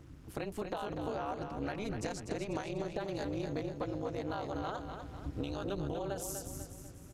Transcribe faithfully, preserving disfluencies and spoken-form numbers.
front food ஆடுறதுக்கு முன்னாடி just very மைன்யூட்டா நீங்க நீ பெண்ட் பண்ணும்போது என்ன ஆகும்னா நீங்க வந்து போலஸ்